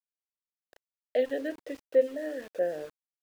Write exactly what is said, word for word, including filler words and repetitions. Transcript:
È una notte stellata!